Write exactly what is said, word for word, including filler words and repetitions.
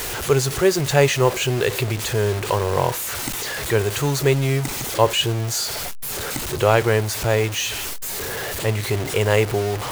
but as a presentation option it can be turned on or off. Go to the Tools menu, Options, the Diagrams page, and you can enable